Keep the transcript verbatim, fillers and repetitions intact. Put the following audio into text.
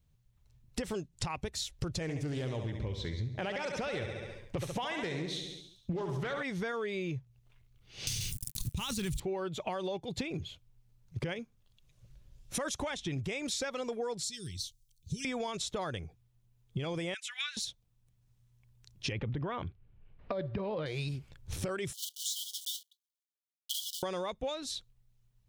different topics pertaining to the M L B postseason. And I got to tell you, the findings were very, very positive towards our local teams. Okay? First question, Game seven of the World Series. Who do you want starting? You know what the answer was? Jacob deGrom. Adoy. thirty runner-up was?